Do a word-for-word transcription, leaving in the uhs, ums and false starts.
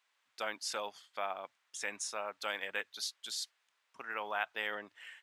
don't self uh, censor, don't edit. Just just put it all out there and